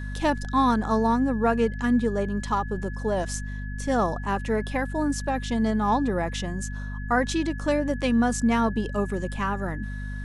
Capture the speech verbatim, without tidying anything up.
kept on along the rugged, undulating top of the cliffs, till, after a careful inspection in all directions, Archie declared that they must now be over the cavern.